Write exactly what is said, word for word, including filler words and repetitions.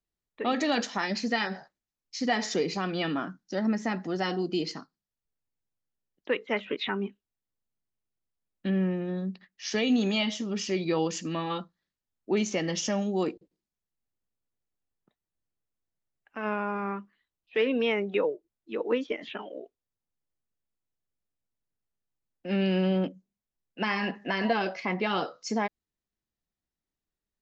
然后对，这个船是在是在水上面吗？就是他们现在不是在陆地上。对，在水上面。嗯，水里面是不是有什么危险的生物？呃，水里面有有危险生物。嗯，男男的砍掉其他。